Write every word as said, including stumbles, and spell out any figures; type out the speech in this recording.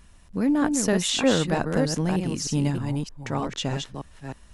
We're not so sure about those ladies, you know, drawled Jeff.